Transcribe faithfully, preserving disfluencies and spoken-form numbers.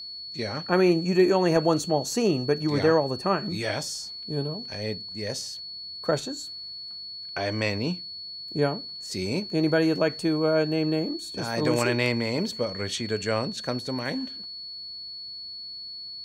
Yeah. I mean, you only had one small scene, but you were yeah. there all the time. Yes. You know? I Yes. Crushes? I have many. Yeah. See? Anybody you'd like to uh, name names? Just I don't want to name names, but Rashida Jones comes to mind.